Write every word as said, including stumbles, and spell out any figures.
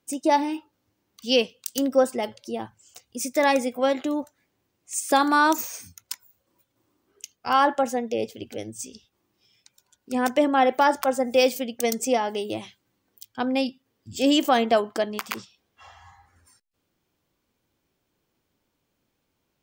सी क्या है, ये इनको सेलेक्ट किया। इसी तरह is equal to some of all percentage frequency. यहाँ पे हमारे पास परसेंटेज फ्रीक्वेंसी आ गई है, हमने यही फाइंड आउट करनी थी।